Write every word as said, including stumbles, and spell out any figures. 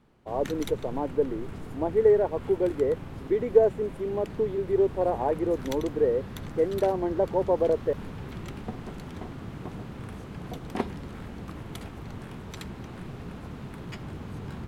ಆಧುನಿಕ ಸಮಾಜದಲ್ಲಿ ಮಹಿಳೆಯರ ಹಕ್ಕುಗಳಿಗೆ ಬಿಡಿಗಾಸಿನ ಕಿಮ್ಮತ್ತು ಇಲ್ದಿರೋ ಥರ ಆಗಿರೋದು ನೋಡಿದ್ರೆ ಕೆಂಡ ಮಂಡಲ ಕೋಪ ಬರುತ್ತೆ.